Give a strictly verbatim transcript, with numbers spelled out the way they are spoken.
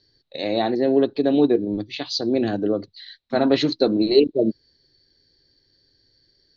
يعني زي ما بقول لك كده مودرن، ما فيش احسن منها دلوقتي. فانا بشوف طب ليه؟